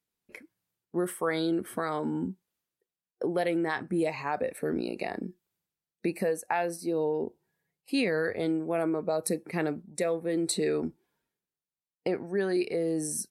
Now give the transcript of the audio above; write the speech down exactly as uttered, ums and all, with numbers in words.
refrain from letting that be a habit for me again. Because as you'll hear in what I'm about to kind of delve into, it really is